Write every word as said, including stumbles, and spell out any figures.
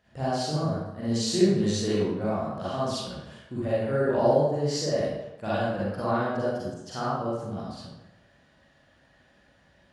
passed on, and as soon as they were gone, the huntsman, who had heard all they said, got up and climbed up to the top of the mountain.